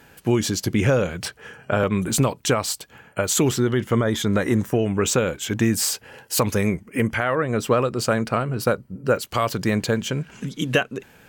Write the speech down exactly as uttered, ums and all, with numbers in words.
voices to be heard. Um, it's not just uh, sources of information that inform research. It is something empowering as well at the same time. Is that that's part of the intention? That